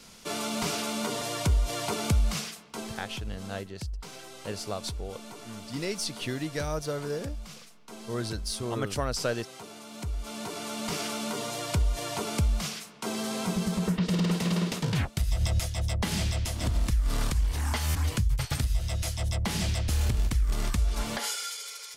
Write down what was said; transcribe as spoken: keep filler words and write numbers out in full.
Passion, and they just they just love sport. Do you need security guards over there, or is it sort I'm of? I'm trying to say this.